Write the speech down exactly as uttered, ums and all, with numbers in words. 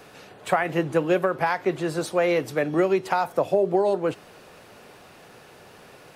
trying to deliver packages this way. It's been really tough. The whole world was